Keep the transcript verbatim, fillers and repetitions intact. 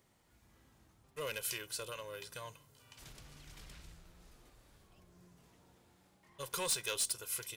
Throwing a few because I don't know where he's gone. Of course it goes to the freaking